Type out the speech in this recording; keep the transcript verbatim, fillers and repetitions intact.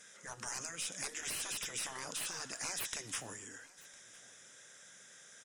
Your brothers and your sisters are outside asking for you.